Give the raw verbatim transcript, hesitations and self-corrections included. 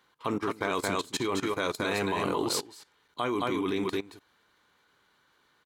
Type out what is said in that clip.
one hundred thousand to two hundred thousand air miles, I would be willing to